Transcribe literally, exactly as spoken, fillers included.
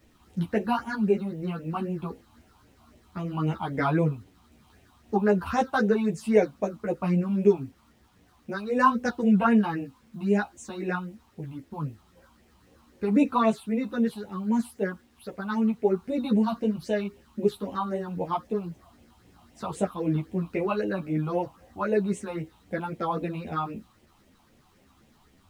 gitagaan gayud niya mando ang mga agalon. Ug naghatag gayud siya pagpahinumdum ng ilang katungdanan diha sa ilang ulipon. So because we need to understand ang master sa panahon ni Paul, pwede buhaton say gustong angay ang buhaton sa usa ka ulipon kay wala lagi law, wala lagi sila kanang tawagan ni um